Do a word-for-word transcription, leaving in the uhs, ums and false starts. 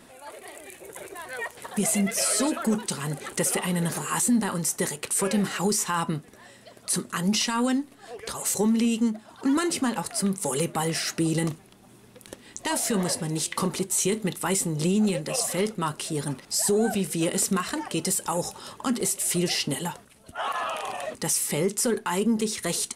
Wir sind so gut dran, dass wir einen Rasen bei uns direkt vor dem Haus haben. Zum Anschauen, drauf rumliegen und manchmal auch zum Volleyball spielen. Dafür muss man nicht kompliziert mit weißen Linien das Feld markieren. So wie wir es machen, geht es auch und ist viel schneller. Das Feld soll eigentlich recht